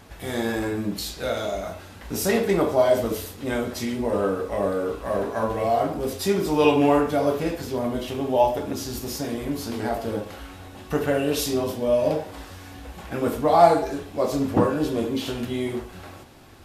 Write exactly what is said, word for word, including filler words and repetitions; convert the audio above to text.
And uh, the same thing applies with, you know, tube or, or, or, or rod. With tube, it's a little more delicate because you want to make sure the wall thickness is the same, so you have to prepare your seals well. And with rod, what's important is making sure you